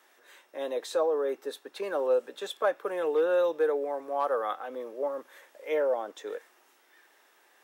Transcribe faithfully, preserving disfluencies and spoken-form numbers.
and accelerate this patina a little bit just by putting a little bit of warm water on, I mean warm air onto it.